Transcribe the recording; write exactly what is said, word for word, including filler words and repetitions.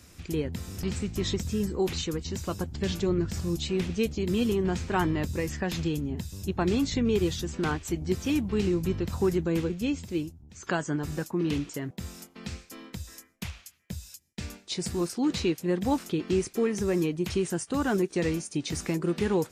лет. В тридцати шести из общего числа подтвержденных случаев дети имели иностранное происхождение, и по меньшей мере шестнадцать детей были убиты в ходе боевых действий, сказано в документе. Число случаев вербовки и использования детей со стороны террористической группировки